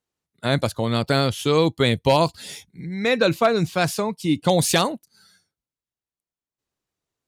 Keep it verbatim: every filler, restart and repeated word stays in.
hein, parce qu'on entend ça, peu importe, mais de le faire d'une façon qui est consciente.